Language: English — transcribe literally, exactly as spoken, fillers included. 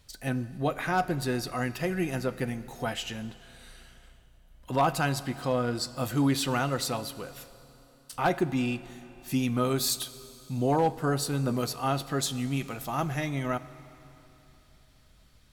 And what happens is our integrity ends up getting questioned a lot of times because of who we surround ourselves with. I could be the most moral person, the most honest person you meet, but if I'm hanging around